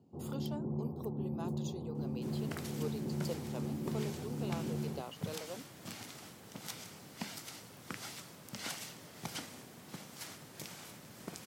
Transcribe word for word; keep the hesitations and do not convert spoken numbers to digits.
Frische, unproblematische junge Mädchen wurde die temperamentvolle, dunkelhaarige Darstellerin